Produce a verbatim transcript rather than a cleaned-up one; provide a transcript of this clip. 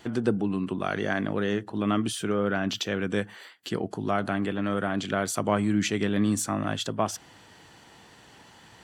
de bulundular. Yani oraya kullanan bir sürü öğrenci, çevredeki okullardan gelen öğrenciler, sabah yürüyüşe gelen insanlar, işte bas